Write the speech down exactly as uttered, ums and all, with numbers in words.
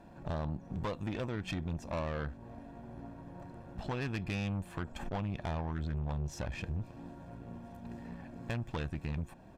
Um, but the other achievements are play the game for twenty hours in one session, and play the game